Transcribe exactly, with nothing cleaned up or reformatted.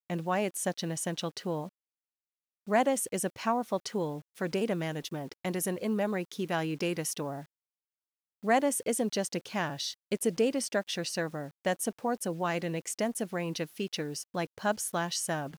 and why it's such an essential tool. Redis is a powerful tool for data management and is an in-memory key-value data store. Redis isn't just a cache, it's a data structure server that supports a wide and extensive range of features like pub slash sub,